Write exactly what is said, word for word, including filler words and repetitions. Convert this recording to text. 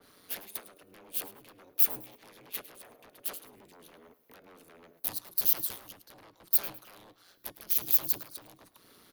Филистовата Białysławia, bo obsługi, jeżeli się to zapłaci, to stu ludzi uznają jedną z wolnych. Zyskowcy szacują, że w tym roku w całym kraju piętnaście tysięcy pracowników